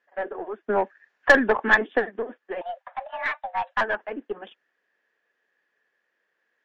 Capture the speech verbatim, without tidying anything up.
دوست نو تل دښمن شل دوست لري. هغه فرق مش